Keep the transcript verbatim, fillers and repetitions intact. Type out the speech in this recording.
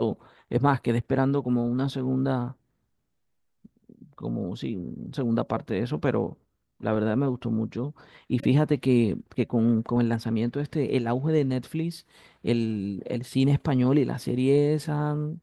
O, es más, quedé esperando como una segunda, como sí, una segunda parte de eso, pero la verdad me gustó mucho. Y fíjate que, que con, con el lanzamiento este, el auge de Netflix, el, el cine español y las series han,